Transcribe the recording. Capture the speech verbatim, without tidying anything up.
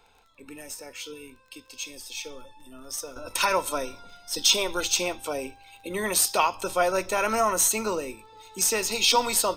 it'd be nice to actually get the chance to show it. You know, it's a, a title fight. It's a champ versus champ fight. And you're going to stop the fight like that? I mean, on a single leg. He says, hey, show me something.